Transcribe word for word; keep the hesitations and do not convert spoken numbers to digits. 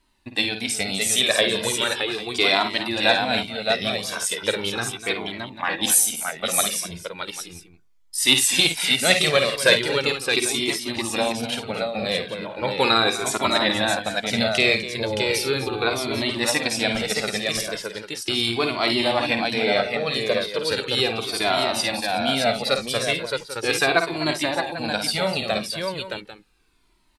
Ellos dicen, y sí les ha ido muy mal, que han vendido el alma y te digo, o sea, se terminan, pero malísimo, pero malísimo, pero malísimo. Sí, sí, sí, no es que bueno, o sea, yo bueno, o sea, que sí estoy involucrado mucho con, no con nada de esa pandemia, sino que, sino que estuve involucrado en una iglesia que se llama Iglesia Adventista. Y bueno, ahí llegaba gente católica, nosotros servíamos, o sea, hacíamos comida, cosas así, o sea, era como una fundación y también.